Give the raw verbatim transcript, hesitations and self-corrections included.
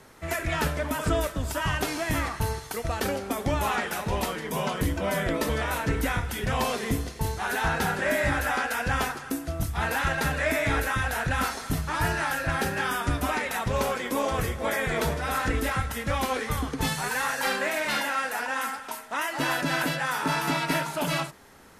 ¿Qué pasó? Tú salive. Rumba, rumba, guay. Baila, bori, bori, fuego. Daddy Yankee, Nodi. A la la le, a la la la. A la la le, a la la la. A la la la. Baila, bori, bori, fuego. Daddy Yankee, Nodi. A la la le, a la la la. A la la la. Eso